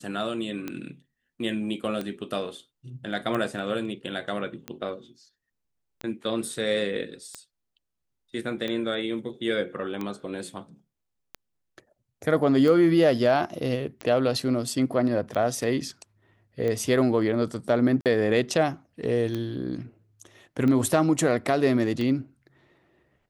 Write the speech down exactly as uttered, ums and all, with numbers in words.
Senado ni en, ni en, ni con los diputados, en la Cámara de Senadores ni en la Cámara de Diputados. Entonces, sí están teniendo ahí un poquillo de problemas con eso. Claro, cuando yo vivía allá, eh, te hablo hace unos cinco años atrás, seis, eh, sí era un gobierno totalmente de derecha, el... pero me gustaba mucho el alcalde de Medellín.